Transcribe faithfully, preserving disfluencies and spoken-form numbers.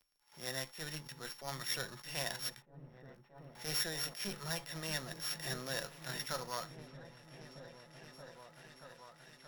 an activity to perform a certain task. Okay, so he's to keep my commandments and live. Nice talk about